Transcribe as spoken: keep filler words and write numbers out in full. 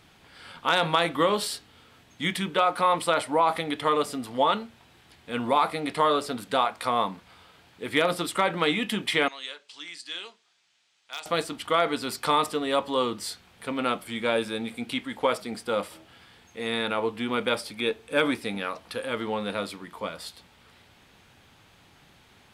I am Mike Gross, YouTube dot com slash Rockin' Guitar Lessons one and Rockin' Guitar Lessons dot com. If you haven't subscribed to my YouTube channel yet, please do. Ask my subscribers, there's constantly uploads coming up for you guys, and you can keep requesting stuff. And I will do my best to get everything out to everyone that has a request.